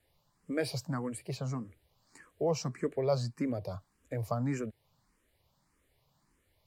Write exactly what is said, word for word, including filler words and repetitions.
μέσα στην αγωνιστική σεζόν. Όσο πιο πολλά ζητήματα εμφανίζονται